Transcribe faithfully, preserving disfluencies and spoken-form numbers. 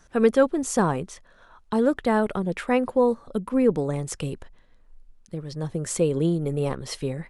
From its open sides, I looked out on a tranquil, agreeable landscape. There was nothing saline in the atmosphere,